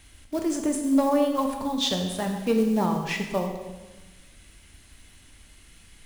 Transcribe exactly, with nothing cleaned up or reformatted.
What is this gnawing of conscience I'm feeling now? She thought.